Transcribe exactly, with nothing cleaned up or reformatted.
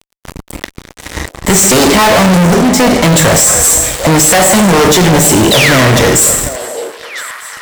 The state had only limited interests in assessing the legitimacy of marriages.